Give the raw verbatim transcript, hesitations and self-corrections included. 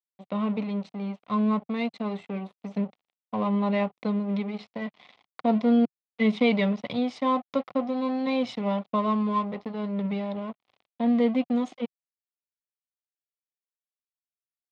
Daha bilinçliyiz. Anlatmaya çalışıyoruz bizim halamlara yaptığımız gibi, işte, kadın, eee, şey diyor mesela, "İnşaatta kadının ne işi var?" falan muhabbeti döndü bir ara. Hani, dedik nasıl